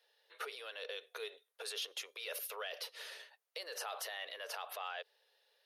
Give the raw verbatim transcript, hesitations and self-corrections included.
put you in a, a good position to be a threat in the top ten, in the top five.